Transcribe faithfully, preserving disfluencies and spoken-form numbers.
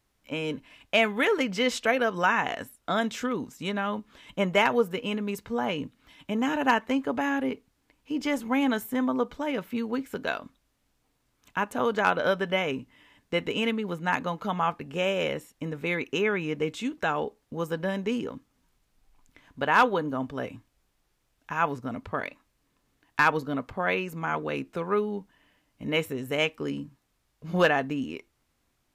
And and really just straight up lies, untruths, you know. And that was the enemy's play. And now that I think about it, he just ran a similar play a few weeks ago. I told y'all the other day that the enemy was not going to come off the gas in the very area that you thought was a done deal. But I wasn't going to play. I was going to pray. I was going to praise my way through. And that's exactly what I did.